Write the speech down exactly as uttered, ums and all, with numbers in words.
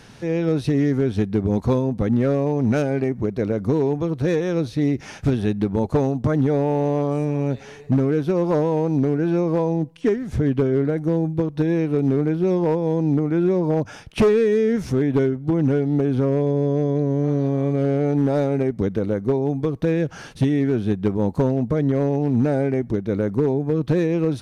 Aussi, vous êtes de bons compagnons, n'allez point à la Combeferre si vous êtes de bons compagnons. Nous les aurons, nous les aurons, qui fait de la Combeferre, nous les aurons, nous les aurons, qui fait de bonnes maisons. N'allez point à la Combeferre si vous êtes de bons compagnons, n'allez point à la Combeferre